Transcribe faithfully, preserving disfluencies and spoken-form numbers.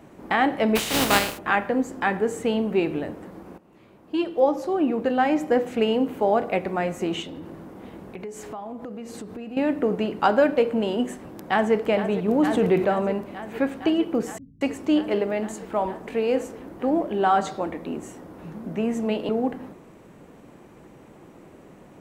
and emission by atoms at the same wavelength. He also utilized the flame for atomization. It is found to be superior to the other techniques as it can be used to determine fifty to sixty elements from trace to large quantities. These may include